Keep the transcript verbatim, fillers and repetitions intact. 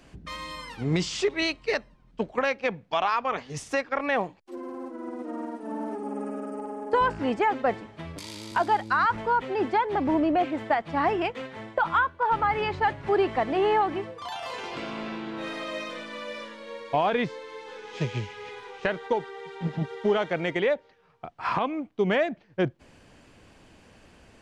मिश्री के टुकड़े के बराबर हिस्से करने हो। सोच लीजिए अकबर जी, अगर आपको अपनी जन्मभूमि में हिस्सा चाहिए तो आपको हमारी ये शर्त पूरी करनी ही होगी। और इस शर्त को पूरा करने के लिए हम तुम्हें